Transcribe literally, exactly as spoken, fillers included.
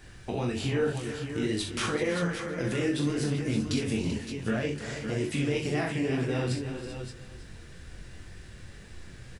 I want to hear is prayer, evangelism, and giving, right? And if you make an acronym of those,